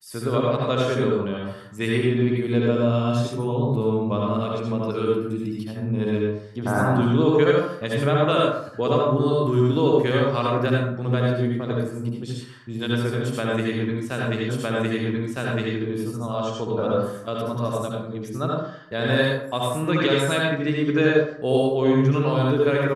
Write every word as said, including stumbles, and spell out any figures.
Sözü var, hatta şöyle oluyor. Zehirli güle ben aşık oldum, bana acımadı öldü dikenleri gibisinden duygulu okuyor. Yani şimdi ben burada bu adam bunu duygulu okuyor. Harbiden bunu bence büyük ihtimalle kızın gitmiş yüzüne söylemiş. Ben zehirli sen zehirli ben zehirli sen zehirli sana aşık oldum ben hayatım hatasına gibisinden. Yani aslında Gel Snipe dediği gibi de o oyuncunun oynadığı karakter